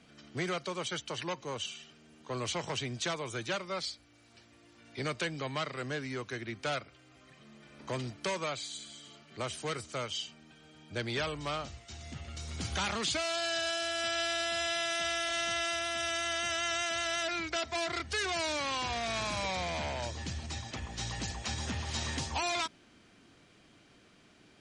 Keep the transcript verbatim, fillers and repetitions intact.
Miro a todos estos locos con los ojos hinchados de yardas y no tengo más remedio que gritar con todas las fuerzas de mi alma: ¡Carrusel Deportivo! ¡Hola!